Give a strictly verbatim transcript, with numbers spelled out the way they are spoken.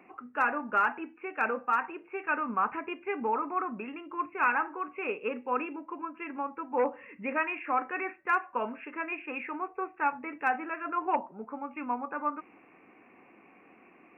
কারো গা টিপছে, কারো পা টিপছে, কারো মাথা টিপছে, বড় বড় বিল্ডিং করছে, আরাম করছে। এরপরই মুখ্যমন্ত্রীর মন্তব্য, যেখানে সরকারের স্টাফ কম সেখানে সেই সমস্ত স্টাফদের কাজে লাগানো হোক। মুখ্যমন্ত্রী মমতা বন্দ্যোপাধ্যায়